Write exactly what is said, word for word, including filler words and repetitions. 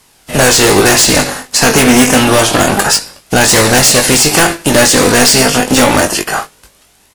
La geodèsia s'ha dividit en dues branques: la geodèsia física i la geodèsia geomètrica.